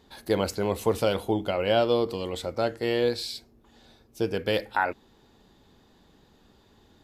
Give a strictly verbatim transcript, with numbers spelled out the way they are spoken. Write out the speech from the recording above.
¿Qué más? Tenemos fuerza del Hulk cabreado, todos los ataques, C T P al...